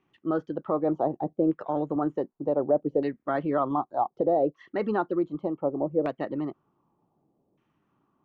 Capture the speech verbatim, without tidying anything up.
most of the programs, I, I think all of the ones that, that are represented right here on uh, today, maybe not the Region ten program. We'll hear about that in a minute.